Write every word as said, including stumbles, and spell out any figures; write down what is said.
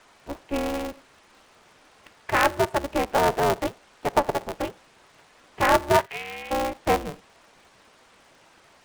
Porque casa, sabe o que ela, ela tem? Que a porta da cozinha? Casa é terreno.